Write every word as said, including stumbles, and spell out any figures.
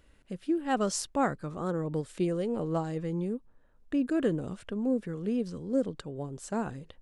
If you have a spark of honorable feeling alive in you, be good enough to move your leaves a little to one side.